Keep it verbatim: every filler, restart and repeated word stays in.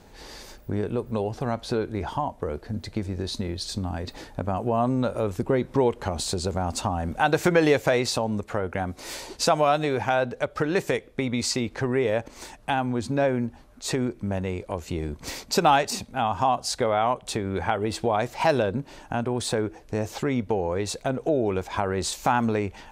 We at Look North are absolutely heartbroken to give you this news tonight about one of the great broadcasters of our time and a familiar face on the programme. Someone who had a prolific B B C career and was known to many of you. Tonight, our hearts go out to Harry's wife, Helen, and also their three boys and all of Harry's family